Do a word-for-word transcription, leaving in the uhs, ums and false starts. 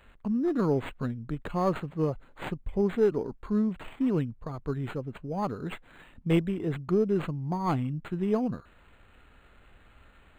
a mineral spring because of the supposed or proved healing properties of its waters may be as good as a mine to the owner.